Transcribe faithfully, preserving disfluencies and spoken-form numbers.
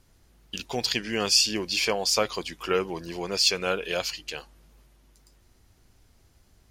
Il contribue ainsi aux différents sacres du club au niveau national et africain.